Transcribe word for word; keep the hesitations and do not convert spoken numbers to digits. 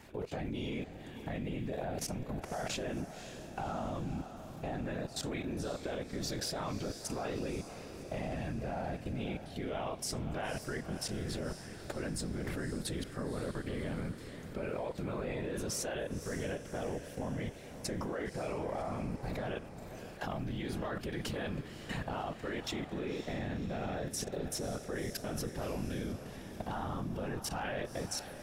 which I need. I need to add some compression, um, and then it sweetens up that acoustic sound just slightly, and uh, I can E Q out some bad frequencies or put in some good frequencies per whatever gig I'm in. But ultimately it is a set it and forget it pedal for me. It's a great pedal. Um, I got it on the used market again, uh, pretty cheaply, and uh, it's it's a pretty expensive pedal new, um, but it's high. It's